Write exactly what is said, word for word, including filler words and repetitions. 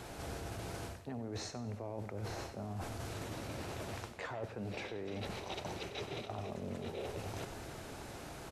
And we were so involved with uh, carpentry, um,